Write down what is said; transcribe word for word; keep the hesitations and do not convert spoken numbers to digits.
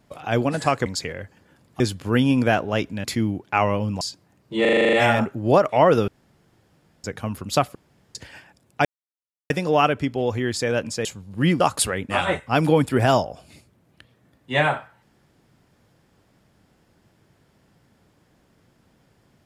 I want to talk about things here. Is bringing that lightness to our own lives. Yeah. And what are those that come from suffering? I, I think a lot of people here say that and say, it really sucks right now. Right. I'm going through hell. Yeah.